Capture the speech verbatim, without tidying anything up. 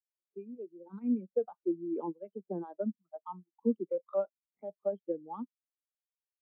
Oui, j'ai vraiment aimé ça parce qu'il on dirait que c'est un album qui me ressemble beaucoup, qui était pro très proche de moi.